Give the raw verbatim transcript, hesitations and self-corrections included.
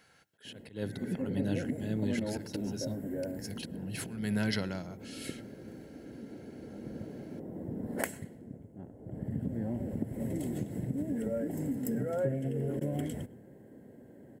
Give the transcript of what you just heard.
Chaque élève doit faire le ménage lui-même ou des choses comme ça, c'est ça? Exactement. Ils font le ménage à la...